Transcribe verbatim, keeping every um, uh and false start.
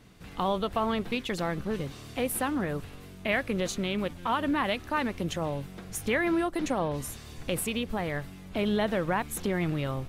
All of the following features are included: a sunroof, air conditioning with automatic climate control, steering wheel controls, a C D player, a leather-wrapped steering wheel,